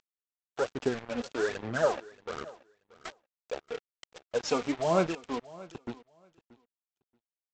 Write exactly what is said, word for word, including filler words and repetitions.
Presbyterian minister in Maryland. And so he wanted it to